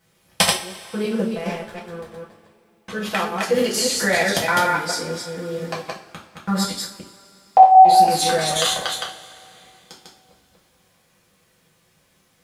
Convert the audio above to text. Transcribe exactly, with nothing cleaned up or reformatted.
What do you put back? First off, it's gonna get scratched, obviously. I mean, I'll just do some scratch.